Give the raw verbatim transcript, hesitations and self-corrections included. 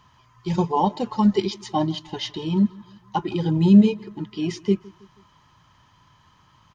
Ihre Worte konnte ich zwar nicht verstehen, aber ihre Mimik und Gestik